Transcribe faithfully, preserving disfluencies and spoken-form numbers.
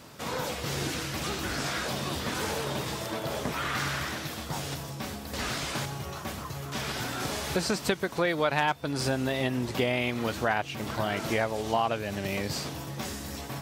This is typically what happens in the end game with Ratchet and Clank. You have a lot of enemies.